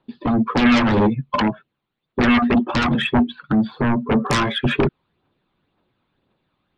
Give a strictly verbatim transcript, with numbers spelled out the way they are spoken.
think primarily of limited partnerships and sole proprietorship.